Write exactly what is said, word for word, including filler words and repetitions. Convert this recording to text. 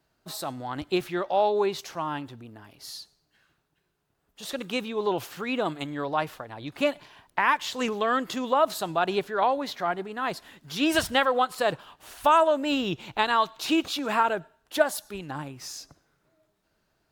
someone if you're always trying to be nice. I'm just going to give you a little freedom in your life right now. You can't actually learn to love somebody if you're always trying to be nice. Jesus never once said, "Follow me and I'll teach you how to just be nice."